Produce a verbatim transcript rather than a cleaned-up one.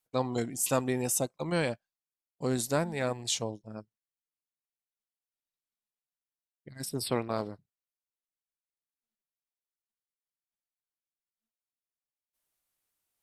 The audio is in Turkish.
yasaklanmıyor. İslam dini yasaklamıyor ya. O yüzden yanlış oldu abi. Gelsin sorun abi.